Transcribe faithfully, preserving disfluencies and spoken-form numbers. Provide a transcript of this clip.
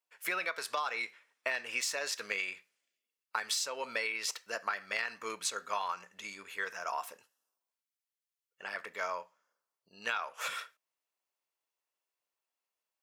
feeling up his body, and he says to me, "I'm so amazed that my man boobs are gone. Do you hear that often?" And I have to go, no.